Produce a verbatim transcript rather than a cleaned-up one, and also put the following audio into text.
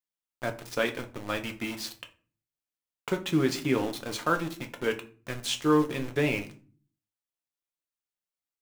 at the sight of the mighty beast, took to his heels as hard as he could, and strove in vain.